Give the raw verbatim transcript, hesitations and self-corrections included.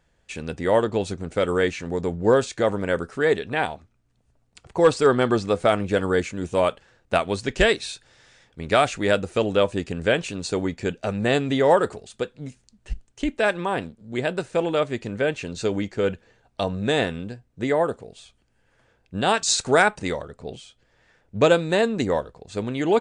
that the Articles of Confederation were the worst government ever created. Now, of course, there are members of the founding generation who thought that was the case. I mean, gosh, we had the Philadelphia Convention so we could amend the Articles. But keep that in mind. We had the Philadelphia Convention so we could amend the Articles. Not scrap the Articles, but amend the Articles. And when you look